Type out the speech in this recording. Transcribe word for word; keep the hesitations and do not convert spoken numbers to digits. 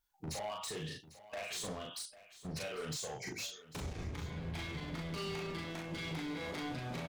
vaunted, excellent veteran soldiers.